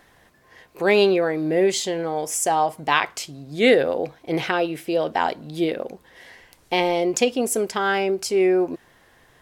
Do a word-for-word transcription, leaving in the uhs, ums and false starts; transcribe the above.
bringing your emotional self back to you and how you feel about you, and taking some time to